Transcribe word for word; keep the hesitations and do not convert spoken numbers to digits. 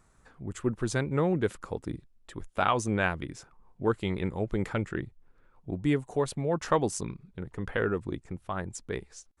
which would present no difficulty to a thousand navvies working in open country, will be of course more troublesome in a comparatively confined space.